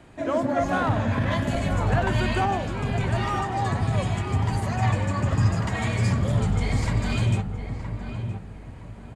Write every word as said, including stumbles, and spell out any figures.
Don't come out. That is the don't.